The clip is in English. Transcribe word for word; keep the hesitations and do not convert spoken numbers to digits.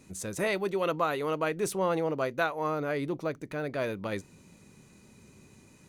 and says, hey, what do you want to buy? You want to buy this one? You want to buy that one? Uh, you look like the kind of guy that buys